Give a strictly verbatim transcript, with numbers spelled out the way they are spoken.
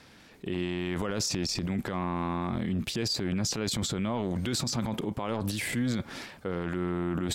Et voilà, c'est, c'est donc un, une pièce, une installation sonore où deux cent cinquante haut-parleurs diffusent euh, le, le